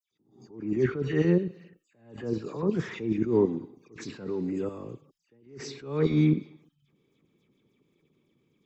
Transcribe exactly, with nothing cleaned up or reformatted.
بریده شده بعد از آن خیرون پشت سر او میاد. در یک جایی